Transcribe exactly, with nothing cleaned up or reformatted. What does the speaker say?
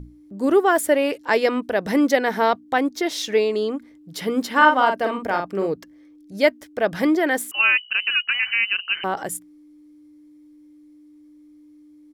गुरुवासरे अयं प्रभञ्जनः पञ्च श्रेणीं झञ्झावातं प्राप्नोत्, यत् प्रभञ्जनस्य अस्ति।